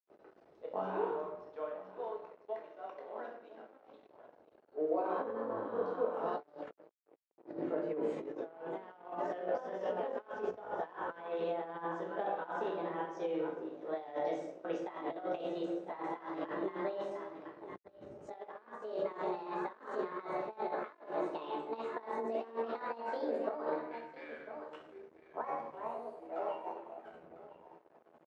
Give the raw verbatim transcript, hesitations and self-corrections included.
Wow. Wow. Pretty awesome. Now, so, so, so because Marty's got that, I, uh, so we've got a party, you're going to have to uh, just probably stand a little bit, you stand standing up now, please. So Artie is now in there, so Artie now has a third of power in this game. The next person to come pick up their team is born. What?